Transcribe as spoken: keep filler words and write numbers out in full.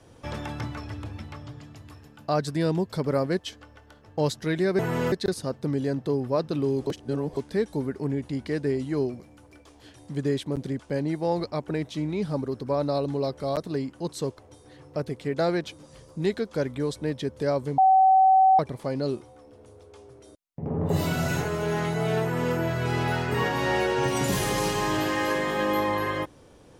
ਅੱਜ ਦੀਆਂ ਮੁੱਖ ਖਬਰਾਂ ਵਿੱਚ ਆਸਟ੍ਰੇਲੀਆ ਵਿੱਚ ਸੱਤ ਮਿਲੀਅਨ ਤੋਂ ਵੱਧ ਲੋਕ ਨੂੰ ਉੱਥੇ ਕੋਵਿਡ ਉੱਨੀ ਟੀਕੇ ਦੇ ਯੋਗ। ਵਿਦੇਸ਼ ਮੰਤਰੀ ਪੈਨੀ ਵੋਂਗ ਆਪਣੇ ਚੀਨੀ ਹਮਰੁਤਬਾ ਨਾਲ ਮੁਲਾਕਾਤ ਲਈ ਉਤਸੁਕ। ਅਤੇ ਖੇਡਾਂ ਵਿੱਚ ਨਿਕ ਕਰਗਿਓਸ ਨੇ ਜਿੱਤਿਆ ਕੁਆਟਰ ਫਾਈਨਲ।